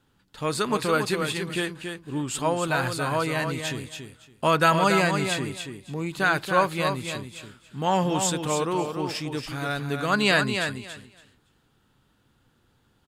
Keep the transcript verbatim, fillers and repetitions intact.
تازه متوجه میشیم که روزها و لحظه ها یعنی چه، آدم ها یعنی چه، محیط اطراف یعنی چه، ماه و ستاره و خورشید و پرندگان یعنی چه.